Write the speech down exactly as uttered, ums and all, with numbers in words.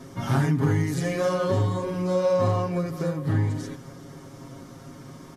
I'm breezing along, along with the breeze.